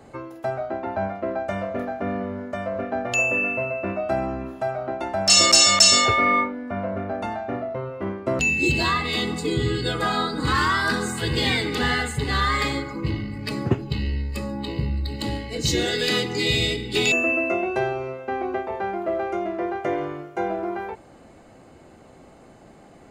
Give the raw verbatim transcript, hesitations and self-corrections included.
You got into the wrong house again last night. It surely did get